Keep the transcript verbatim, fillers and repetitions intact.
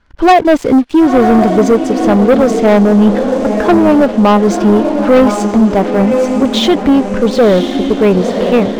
Politeness infuses into visits of some little ceremony a coloring of modesty, grace, and deference, which should be preserved with the greatest care.